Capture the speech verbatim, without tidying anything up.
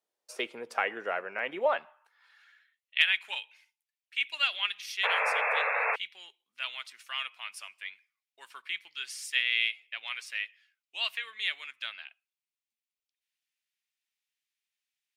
taking the Tiger Driver ninety-one. And I quote, "People that wanted to shit on something, or people that want to frown upon something, or for people to say, that want to say, well, if it were me, I wouldn't have done that."